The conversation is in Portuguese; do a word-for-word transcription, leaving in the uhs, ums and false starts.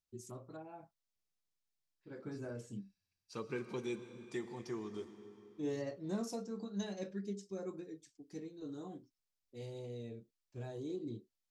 E só pra, pra coisa assim. Só pra ele poder ter o conteúdo. É, não só ter o. Não, é porque, tipo, era o, tipo, querendo ou não, é, pra ele,